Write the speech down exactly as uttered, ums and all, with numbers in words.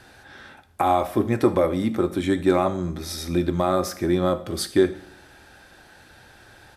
A furt mě to baví, protože dělám s lidma, s kterýma prostě